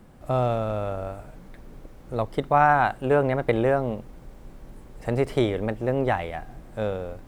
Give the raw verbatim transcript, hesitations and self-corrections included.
เออเราคิดว่าเรื่องนี้มันเป็นเรื่องเซนซิทีฟมันเป็นเรื่องใหญ่อ่ะเออ